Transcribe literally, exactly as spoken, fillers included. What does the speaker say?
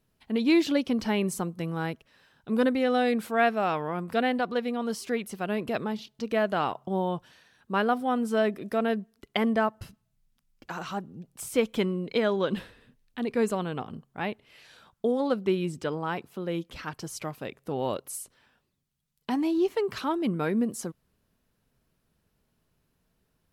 And it usually contains something like, I'm going to be alone forever, or I'm going to end up living on the streets if I don't get my shit together, or my loved ones are going to end up uh, sick and ill, and, and it goes on and on, right? All of these delightfully catastrophic thoughts. And they even come in moments of